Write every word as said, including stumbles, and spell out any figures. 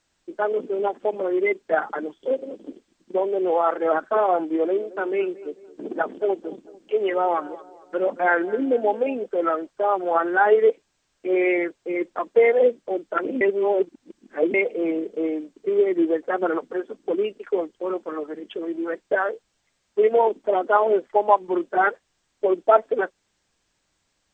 quitándose de una forma directa a nosotros, donde nos arrebataban violentamente las fotos que llevábamos, pero al mismo momento lanzábamos al aire eh, eh, papeles por también ahí eh, eh, pide libertad para los presos políticos, el pueblo por los derechos y libertades. Fuimos tratados de forma brutal por parte de la